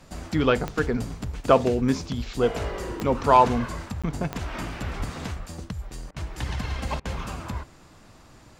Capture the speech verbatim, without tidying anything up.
do like a freaking double Misty flip, no problem.